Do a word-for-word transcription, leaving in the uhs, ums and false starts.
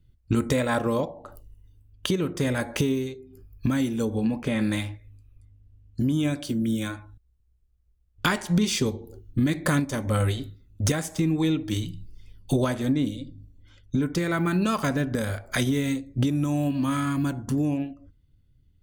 lutela rok ki lutela ke ma i lobo mukene, mia ki mia. Archbishop me Canterbury, Justin Welby, owacho ni lutela manok adada aye gi noo ma madwong